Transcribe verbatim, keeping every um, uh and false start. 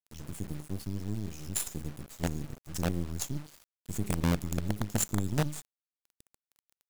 j'ai pas fait comme faut changer, j'ai juste fait des petites améliorations qui fait qu'elle m'apparaît beaucoup plus cohérente.